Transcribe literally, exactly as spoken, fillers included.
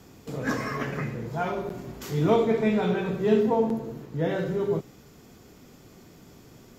Y los que tengan menos tiempo y hayan sido